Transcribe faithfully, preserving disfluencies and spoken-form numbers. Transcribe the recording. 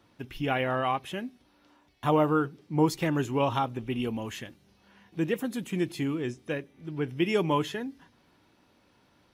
the P I R option. However, most cameras will have the video motion. The difference between the two is that with video motion,